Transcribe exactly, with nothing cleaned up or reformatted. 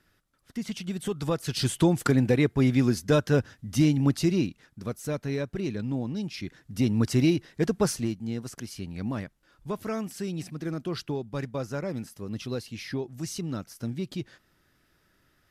В тысяча девятьсот двадцать шестом в календаре появилась дата День матерей, двадцатое апреля, но нынче День матерей – это последнее воскресенье мая. Во Франции, несмотря на то, что борьба за равенство началась еще в восемнадцатом веке,